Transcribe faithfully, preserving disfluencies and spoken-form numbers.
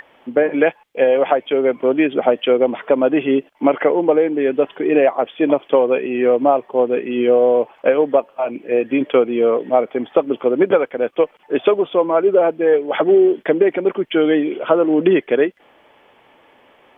leh waxaa jooga booliis, waxaa jooga maxkamadihii. Marka u malaynayo dadku inay cabsi naftooda iyo maalkooda iyo ay u baqaan diintooda iyo maaragtay mustaqbalkooda. midada kaleeto isagu Soomaalida hadee waxbuu kambeynka markuu joogay hadal uu dhihi karay